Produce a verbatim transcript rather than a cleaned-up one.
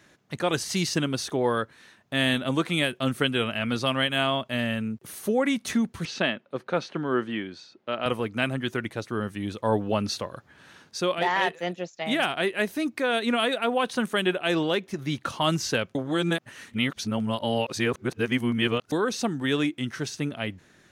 It got a C Cinema score, and I'm looking at Unfriended on Amazon right now, and forty-two percent of customer reviews, uh, out of like nine hundred thirty customer reviews, are one star. So That's I, I, interesting. Yeah, I, I think, uh, you know, I, I watched Unfriended. I liked the concept. There were some really interesting ideas.